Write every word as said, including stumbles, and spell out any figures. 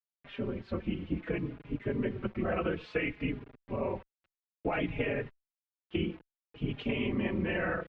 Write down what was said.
actually, so he, he couldn't he couldn't make it. But the other safety, well, Whitehead, he he came in there